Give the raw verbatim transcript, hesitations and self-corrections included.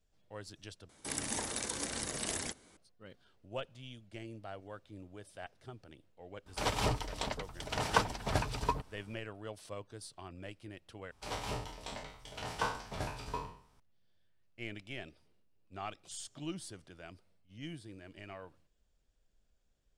Or is it just a... Right. What do you gain by working with that company? Or what does that program do? They've made a real focus on making it to where... And again, not exclusive to them, using them in our